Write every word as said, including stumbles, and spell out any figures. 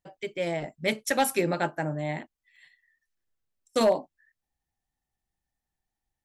ってて、めっちゃバスケ上手かったのね。そう。